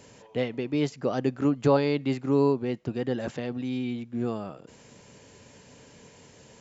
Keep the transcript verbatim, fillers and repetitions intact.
that maybe got other group join this group then together like family you know